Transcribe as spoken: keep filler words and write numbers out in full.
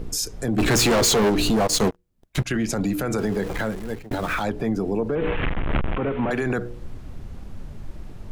and because he also he also contributes on defense, I think that kind of that can kind of hide things a little bit, but it might end up